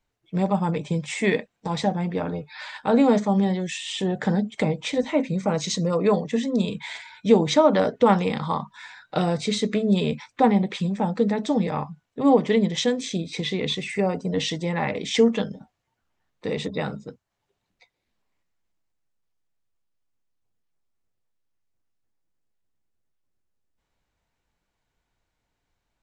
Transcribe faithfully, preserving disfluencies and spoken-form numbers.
没有办法每天去，然后下班也比较累。然后另外一方面就是可能感觉去的太频繁了，其实没有用。就是你有效的锻炼哈，呃，其实比你锻炼的频繁更加重要，因为我觉得你的身体其实也是需要一定的时间来休整的。对，是这样子。